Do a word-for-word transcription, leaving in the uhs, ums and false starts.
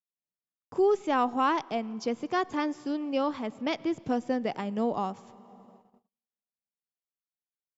Khoo Seow Hwa and Jessica Tan Soon Neo has met this person that I know of.